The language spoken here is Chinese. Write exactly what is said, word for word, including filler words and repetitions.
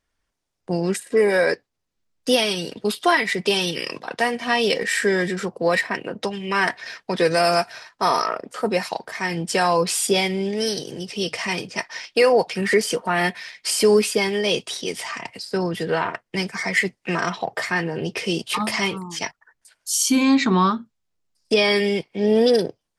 不是电影，不算是电影吧，但它也是就是国产的动漫，我觉得呃特别好看，叫《仙逆》，你可以看一下。因为我平时喜欢修仙类题材，所以我觉得啊那个还是蛮好看的，你可以去看一哦，下仙什么？《仙逆》。